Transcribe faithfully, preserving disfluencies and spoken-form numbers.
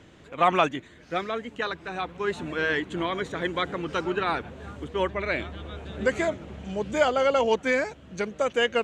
रामलाल जी, रामलाल जी क्या लगता है आपको इस चुनाव में शाहीन बाग का मुद्दा गुजरा है, उस पर वोट पड़ रहे हैं? देखिए, मुद्दे अलग अलग होते हैं, जनता तय कर